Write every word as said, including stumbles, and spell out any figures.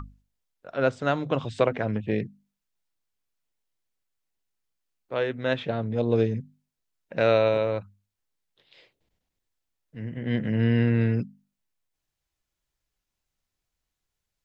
بس انا ممكن اخسرك يا عم فين. طيب ماشي يا عم، يلا بينا. آه... م- م- م-